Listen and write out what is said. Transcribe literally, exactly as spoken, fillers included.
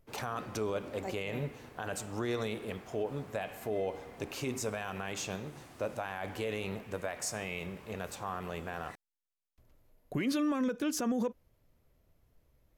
can't do it again. Okay. And it's really important that for the kids of our nation that they are getting the vaccine in a timely manner. Queensland மாநிலத்தில் சமூக